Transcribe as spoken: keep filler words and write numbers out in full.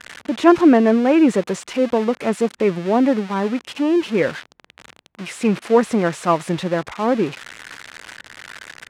The gentlemen and ladies at this table look as if they've wondered why we came here. We seem forcing ourselves into their party.